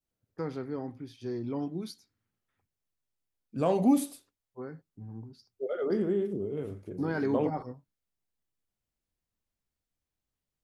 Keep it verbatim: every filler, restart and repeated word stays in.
Putain, j'avais en plus, j'avais langouste. Langouste? Ouais, une langouste. Ouais, oui, oui, oui, ok. Non, il y a léopard, hein.